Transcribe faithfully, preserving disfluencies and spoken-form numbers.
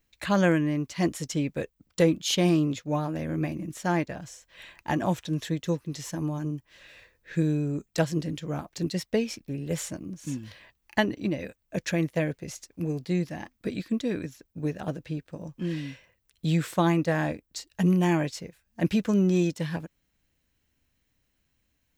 colour and intensity, but don't change while they remain inside us. And often through talking to someone who doesn't interrupt and just basically listens. Mm. And, you know, a trained therapist will do that, but you can do it with, with other people. Mm. You find out a narrative, and people need to have